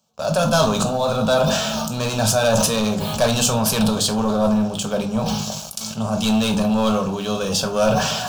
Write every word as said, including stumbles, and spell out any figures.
ha tratado y cómo va a tratar Medina Zara este cariñoso concierto, que seguro que va a tener mucho cariño. Nos atiende y tengo el orgullo de saludar